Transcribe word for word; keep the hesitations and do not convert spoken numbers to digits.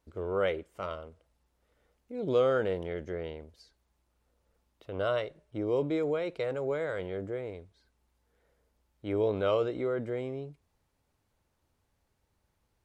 great fun. You learn in your dreams. Tonight, you will be awake and aware in your dreams. You will know that you are dreaming.